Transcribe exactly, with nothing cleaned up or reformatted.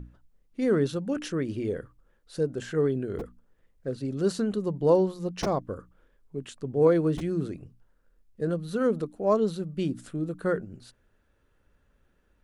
"Here is a butchery here," said the Chourineur, as he listened to the blows of the chopper which the boy was using, and observed the quarters of beef through the curtains.